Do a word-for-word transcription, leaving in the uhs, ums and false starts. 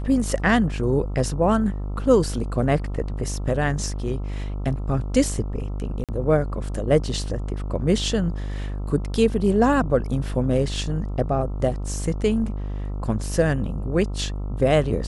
Prince Andrew, as one closely connected with Speransky and participating in the work of the Legislative Commission, could give reliable information about that sitting, concerning which various